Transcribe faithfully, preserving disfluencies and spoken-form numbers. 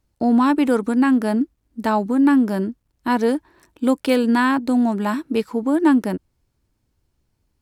अमा बेदरबो नांगोन, दाउबो नांगोन आरो लकेल ना दङब्ला बेखौबो नांगोन।